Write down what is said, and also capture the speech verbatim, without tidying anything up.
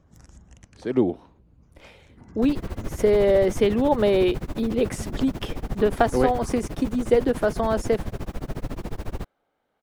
C'est lourd. Oui, c'est, c'est lourd, mais il explique de façon, oui. C'est ce qu'il disait de façon assez